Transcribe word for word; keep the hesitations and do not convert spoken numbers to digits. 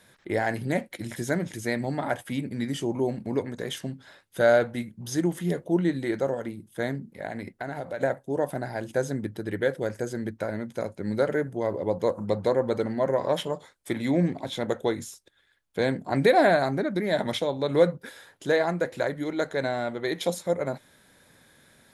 يعني هناك التزام التزام، هم عارفين ان دي شغلهم ولقمة عيشهم، فبيبذلوا فيها كل اللي يقدروا عليه. فاهم؟ يعني انا هبقى لاعب كورة، فانا هلتزم بالتدريبات وهلتزم بالتعليمات بتاعة المدرب، وهبقى بتدر- بتدرب بدل المرة عشرة في اليوم عشان ابقى كويس. فاهم؟ عندنا عندنا الدنيا ما شاء الله. الواد تلاقي عندك لعيب يقول لك انا ما بقيتش اسهر، انا